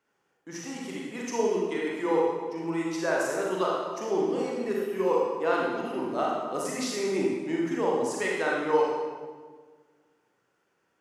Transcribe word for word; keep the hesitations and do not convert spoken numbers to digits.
Üçte ikilik bir çoğunluk gerekiyor. Cumhuriyetçiler senatoda çoğunluğu elinde tutuyor. Yani bu durumda asil işleminin mümkün olması beklenmiyor.